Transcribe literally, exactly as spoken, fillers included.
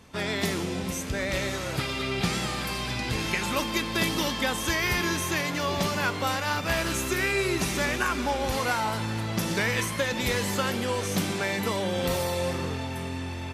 De usted. ¿Qué es lo que tengo que hacer, señora, para ver si se enamora de este diez años menor?